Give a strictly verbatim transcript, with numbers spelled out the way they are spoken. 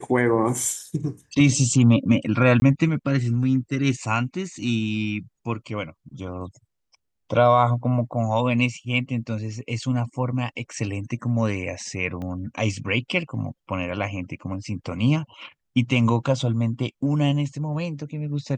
juegos. Sí, sí, sí, me, me- realmente me parecen muy interesantes y porque, bueno, yo trabajo como con jóvenes y gente, entonces es una forma excelente como de hacer un icebreaker, como poner a la gente como en sintonía. Y tengo casualmente una en este momento que me gustaría